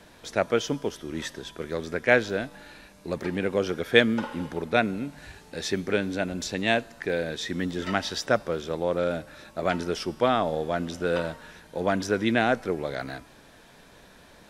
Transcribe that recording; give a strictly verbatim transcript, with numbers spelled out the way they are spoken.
Les tapes són pels turistes, perquè els de casa, la primera cosa que fem, important, sempre ens han ensenyat que si menges masses tapes a l'hora abans de sopar o abans de, o abans de dinar, treu la gana.